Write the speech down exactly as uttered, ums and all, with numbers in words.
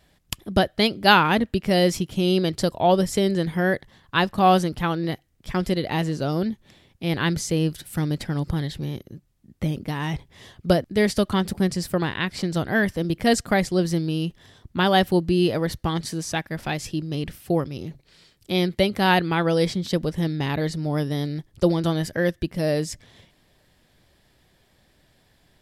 But thank God, because he came and took all the sins and hurt I've caused and counted, counted it as his own. And I'm saved from eternal punishment. Thank God. But there's still consequences for my actions on earth. And because Christ lives in me, my life will be a response to the sacrifice he made for me. And thank God my relationship with him matters more than the ones on this earth, because